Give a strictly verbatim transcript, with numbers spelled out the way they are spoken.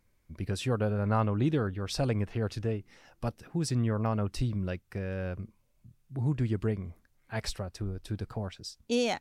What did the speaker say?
because you're the, the nano leader, you're selling it here today. But who's in your nano team? Like, uh, who do you bring extra to to the courses? Yeah,